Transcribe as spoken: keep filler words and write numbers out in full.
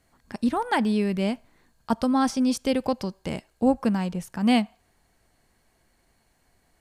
いろんな理由で後回しにしてることって多くないですかね。